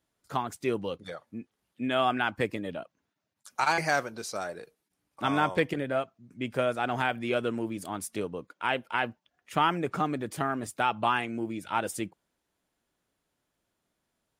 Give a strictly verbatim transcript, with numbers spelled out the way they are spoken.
Kong Steelbook. Yeah. N- no, I'm not picking it up. I haven't decided. I'm um, not picking it up because I don't have the other movies on Steelbook. I, I'm trying to come into term and stop buying movies out of sequence.